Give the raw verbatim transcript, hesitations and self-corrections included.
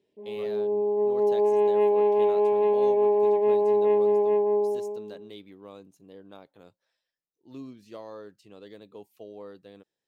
and North Texas therefore cannot turn the ball over because you're playing a team that runs the system that Navy runs, and they're not gonna lose yards. You know, they're gonna go forward. They're gonna